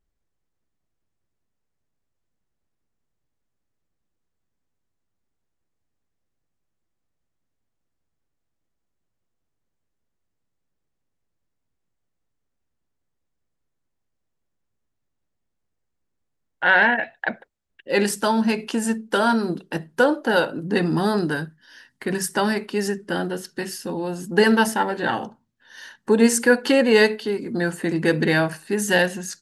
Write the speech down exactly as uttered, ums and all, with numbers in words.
É, é- eles estão requisitando, é tanta demanda que eles estão requisitando as pessoas dentro da sala de aula. Por isso que eu queria que meu filho Gabriel fizesse esse